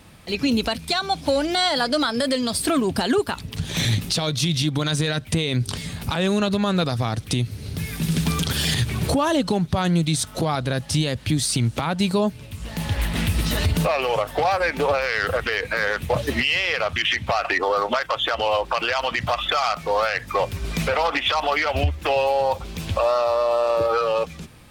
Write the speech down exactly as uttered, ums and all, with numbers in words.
Quindi partiamo con la domanda del nostro Luca. Luca. Ciao Gigi, buonasera a te. Avevo una domanda da farti. Quale compagno di squadra ti è più simpatico? Allora, quale eh, beh, eh, mi era più simpatico, ormai passiamo, parliamo di passato, ecco. Però diciamo io ho avuto uh,